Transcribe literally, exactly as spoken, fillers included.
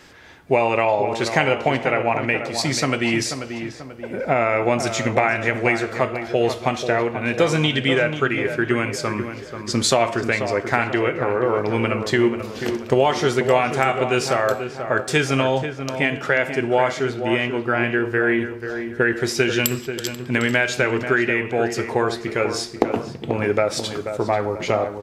well at all, which is kind of the point that I want to make. You see some of these uh, ones that you can buy and they have laser cut holes punched out, and it doesn't need to be that pretty if you're doing some some softer things like conduit or, or an aluminum tube. The washers that go on top of this are artisanal, handcrafted washers with the angle grinder, very very precision. And then we match that with grade eight bolts, of course, because only the best for my workshop.